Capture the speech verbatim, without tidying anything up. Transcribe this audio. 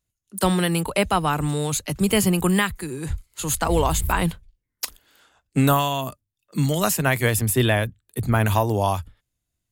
tommonen niinku epävarmuus, että miten se niinku näkyy susta ulospäin? No, mulla se näkyy esimerkiksi silleen, että mä en halua